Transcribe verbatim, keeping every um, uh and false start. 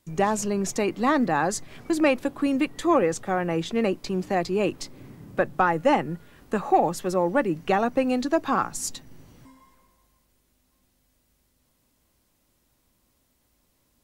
dazzling state landau's was made for Queen Victoria's coronation in eighteen thirty-eight, but by then the horse was already galloping into the past.